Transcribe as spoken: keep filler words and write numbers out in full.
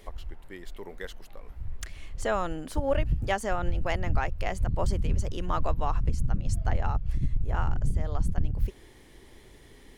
kaksikymmentäviisi Turun keskustalla? Se on suuri ja se on niin kuin ennen kaikkea sitä positiivisen imagon vahvistamista ja, ja sellaista niin kuin